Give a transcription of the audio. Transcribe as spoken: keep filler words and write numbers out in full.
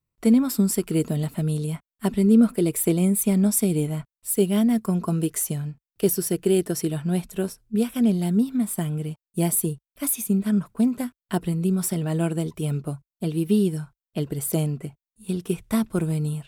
Tenemos un secreto en la familia. Aprendimos que la excelencia no se hereda, se gana con convicción, que sus secretos y los nuestros viajan en la misma sangre, y así, casi sin darnos cuenta, aprendimos el valor del tiempo, el vivido, el presente y el que está por venir.